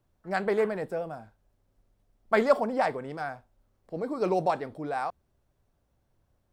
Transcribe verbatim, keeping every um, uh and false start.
งั้นไปเรียกแมเนเจอร์มาไปเรียกคนที่ใหญ่กว่านี้มาผมไม่คุยกับโรบอทอย่างคุณแล้ว